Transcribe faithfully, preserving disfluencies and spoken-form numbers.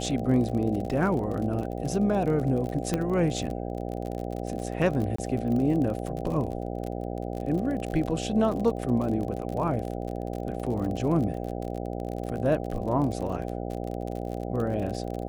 she brings me any dower or not is a matter of no consideration, since heaven has given me enough for both, and rich people should not look for money with a wife, but for enjoyment, for that prolongs life, whereas